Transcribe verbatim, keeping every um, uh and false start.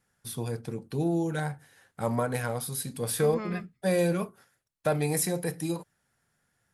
sus estructuras, han manejado sus situaciones, Ujú. pero también he sido testigo